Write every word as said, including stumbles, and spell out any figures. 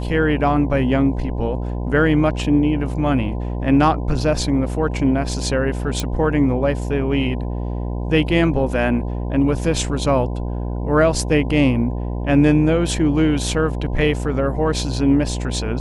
carried on by young people, very much in need of money, and not possessing the fortune necessary for supporting the life they lead. They gamble then, and with this result, or else they gain, and then those who lose serve to pay for their horses and mistresses.